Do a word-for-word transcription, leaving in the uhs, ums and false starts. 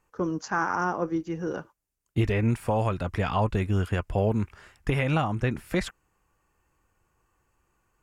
kommentarer og vittigheder. Et andet forhold, der bliver afdækket i rapporten, det handler om den fest